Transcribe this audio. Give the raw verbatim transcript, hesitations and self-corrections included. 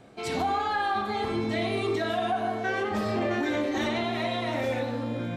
Toiled in danger.